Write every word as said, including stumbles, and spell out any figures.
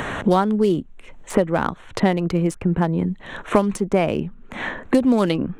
"One week," said Ralph, turning to his companion. "From today. Good morning.